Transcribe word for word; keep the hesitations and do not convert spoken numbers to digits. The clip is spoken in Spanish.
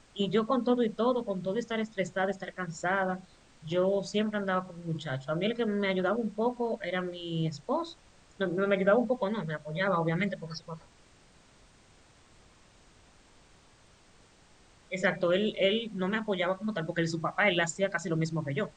Y yo con todo y todo, con todo estar estresada, estar cansada, yo siempre andaba con un muchacho. A mí el que me ayudaba un poco era mi esposo. No, no me ayudaba un poco, no, me apoyaba, obviamente, porque su papá. Exacto, él, él no me apoyaba como tal, porque él es su papá, él hacía casi lo mismo que yo.